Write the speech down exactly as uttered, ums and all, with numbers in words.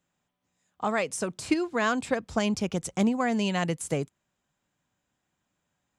All right, so two round-trip plane tickets anywhere in the United States.